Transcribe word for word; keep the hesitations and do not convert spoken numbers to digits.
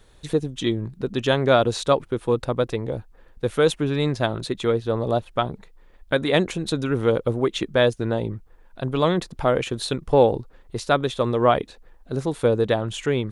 fifth of June that the jangada stopped before Tabatinga, the first Brazilian town situated on the left bank, at the entrance of the river of which it bears the name, and belonging to the parish of Saint Paul, established on the right, a little further downstream.